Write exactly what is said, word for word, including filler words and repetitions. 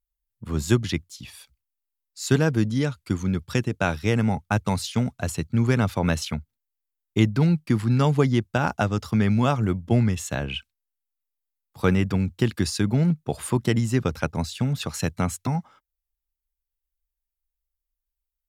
vos objectifs. Cela veut dire que vous ne prêtez pas réellement attention à cette nouvelle information et donc que vous n'envoyez pas à votre mémoire le bon message. Prenez donc quelques secondes pour focaliser votre attention sur cet instant